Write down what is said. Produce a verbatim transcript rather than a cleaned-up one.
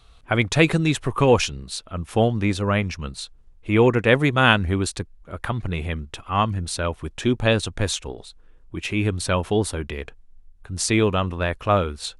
Having taken these precautions and formed these arrangements, he ordered every man who was to accompany him to arm himself with two pairs of pistols, which he himself also did, concealed under their clothes.